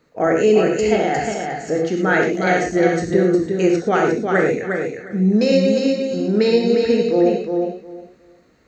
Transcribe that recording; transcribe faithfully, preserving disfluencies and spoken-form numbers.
or any task that you might ask them to do is quite rare. Many, many people